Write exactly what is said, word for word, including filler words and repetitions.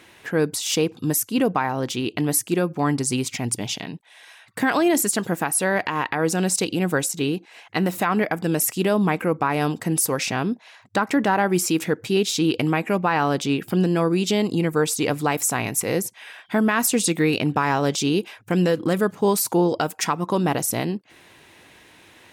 Microbes shape mosquito biology and mosquito-borne disease transmission. Currently an assistant professor at Arizona State University and the founder of the Mosquito Microbiome Consortium, Doctor Data received her P H D in microbiology from the Norwegian University of Life Sciences, her master's degree in biology from the Liverpool School of Tropical Medicine,